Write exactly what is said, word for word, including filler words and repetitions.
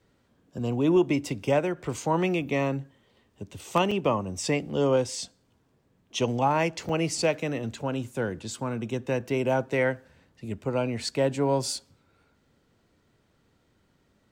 And then we will be together performing again at the Funny Bone in Saint Louis, July twenty-second and twenty-third. Just wanted to get that date out there so you can put it on your schedules.